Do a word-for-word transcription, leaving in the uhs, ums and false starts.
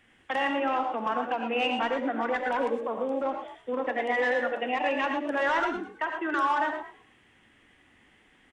premios, tomaron también varias memorias, los discos duros, uno que tenía yo, lo que tenía Reinaldo, se lo llevaron casi una hora.